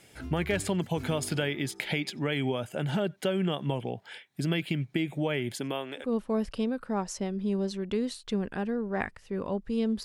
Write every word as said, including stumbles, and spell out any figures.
My guest on the podcast today is Kate Raworth, and her donut model is making big waves among... Wilforth came across him. He was reduced to an utter wreck through opium